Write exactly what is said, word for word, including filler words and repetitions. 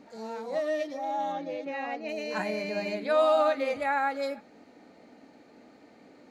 Ай-лё-лё-лё-лё-лё.